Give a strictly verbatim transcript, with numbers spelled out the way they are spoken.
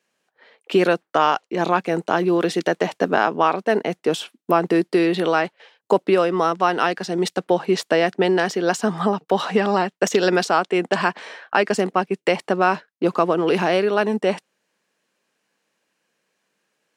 kirjoittaa ja rakentaa juuri sitä tehtävää varten, että jos vaan tyytyy sillai kopioimaan vain aikaisemmista pohjista ja että mennään sillä samalla pohjalla, että sillä me saatiin tähän aikaisempaakin tehtävää, joka voi olla ihan erilainen tehtävä.